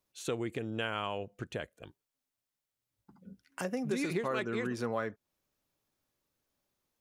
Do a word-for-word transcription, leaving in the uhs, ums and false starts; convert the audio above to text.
so we can now protect them. I think this you, is part like, of the reason why.